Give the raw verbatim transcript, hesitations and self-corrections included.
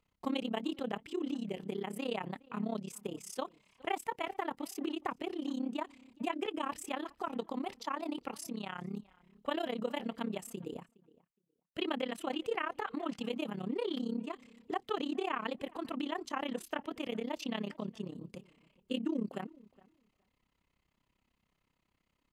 Come ribadito da più leader dell'ASEAN a Modi stesso, resta aperta la possibilità per l'India di aggregarsi all'accordo commerciale nei prossimi anni, qualora il governo cambiasse idea. Prima della sua ritirata, molti vedevano nell'India l'attore ideale per controbilanciare lo strapotere della Cina nel continente e dunque